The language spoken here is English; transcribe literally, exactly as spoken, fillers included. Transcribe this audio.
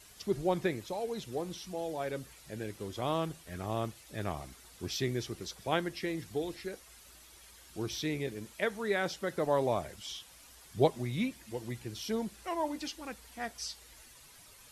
It's with one thing. It's always one small item, and then it goes on and on and on. We're seeing this with this climate change bullshit. We're seeing it in every aspect of our lives. What we eat, what we consume. No, no, we just want to tax